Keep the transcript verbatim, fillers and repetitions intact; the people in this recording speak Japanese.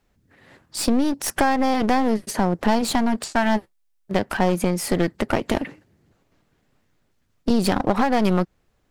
シミ、疲れ、だるさを代謝の力で改善するって書いてある。いいじゃん。お肌にも